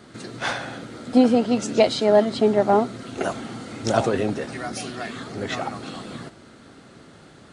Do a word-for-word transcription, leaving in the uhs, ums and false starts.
Do you think you could get Sheila to change her vote? No. Not for him, did. You're absolutely right. No shot.